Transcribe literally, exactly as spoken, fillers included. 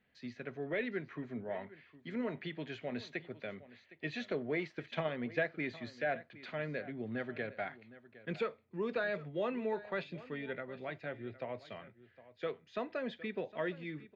that have already been proven wrong, even when people just want to stick with them, it's just a waste of time, exactly as you said, the time that we will never get back. And so, Ruth, I have one more question for you that I would like to have your thoughts on. So sometimes people argue